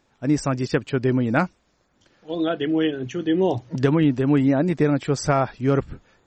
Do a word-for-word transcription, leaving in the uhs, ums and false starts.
아니 상지샵 초 데모이나. 어, 가 데모에 초 데모. 데모이 데모이 아니 대랑 초사 유럽